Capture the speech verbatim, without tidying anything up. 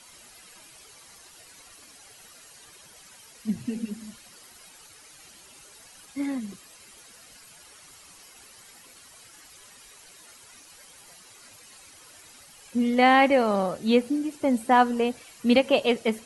Claro, y es indispensable. Mira que es, es